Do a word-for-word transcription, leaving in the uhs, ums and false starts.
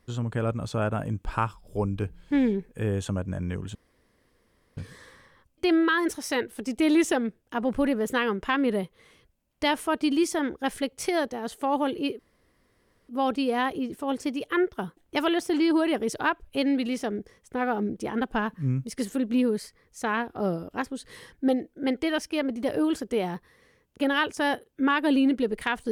som man kalder den, og så er der en parrunde, hmm. øh, som er den anden øvelse. Det er meget interessant, fordi det er ligesom, apropos det, vi snakker om parmiddag, der får de ligesom reflekteret deres forhold, i, hvor de er i forhold til de andre. Jeg får lyst til lige hurtigt at ridse op, inden vi ligesom snakker om de andre par. Mm. Vi skal selvfølgelig blive hos Sara og Rasmus. Men, men det, der sker med de der øvelser, det er, generelt så Mark og Line bliver bekræftet